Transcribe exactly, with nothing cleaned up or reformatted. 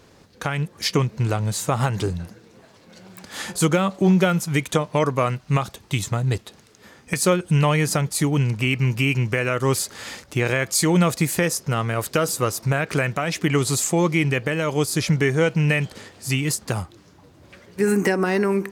Kein stundenlanges Verhandeln. Sogar Ungarns Viktor Orbán macht diesmal mit. Es soll neue Sanktionen geben gegen Belarus. Die Reaktion auf die Festnahme, auf das, was Merkel ein beispielloses Vorgehen der belarussischen Behörden nennt, sie ist da. Wir sind der Meinung,